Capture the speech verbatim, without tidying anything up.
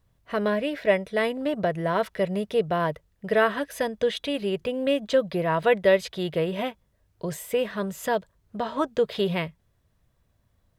हमारी फ्रंटलाइन में बदलाव करने के बाद ग्राहक संतुष्टि रेटिंग में जो गिरावट दर्ज की गई है, उससे हम सब बहुत दुखी हैं।